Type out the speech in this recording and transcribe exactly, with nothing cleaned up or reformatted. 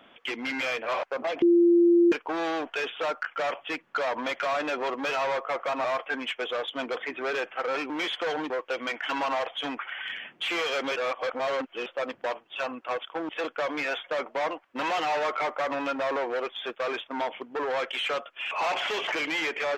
Մի միայն հաղթանակ երկու տեսակ կարծիք կա, մեկը այն է, որ մեր հավաքականը արդեն ինչպես ասում են գլխից վեր է թռել, մյուս կողմից որտեղ մենք նման արդյունք չի եղել մեր Հայաստանի պատմության ընթացքում, ցել կա մի հստակ բան, նման հավաքական ունենալով, որը ցույց է տալիս նման ֆուտբոլ, ուղղակի շատ ափսոս կլինի, եթե